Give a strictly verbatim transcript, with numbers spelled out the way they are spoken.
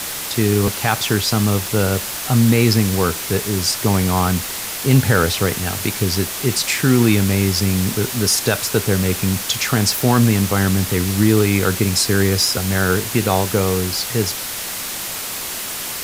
to capture some of the amazing work that is going on in Paris right now, because it, it's truly amazing the, the steps that they're making to transform the environment. They really are getting serious. Uh, Mayor Hidalgo is, has